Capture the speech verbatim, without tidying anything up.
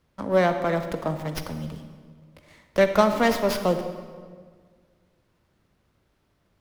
were a part of the conference committee. Their conference was called